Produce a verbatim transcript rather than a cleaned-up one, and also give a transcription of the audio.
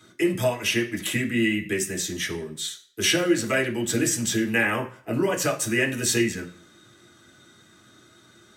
in partnership with Q B E Business Insurance. The show is available to listen to now and right up to the end of the season.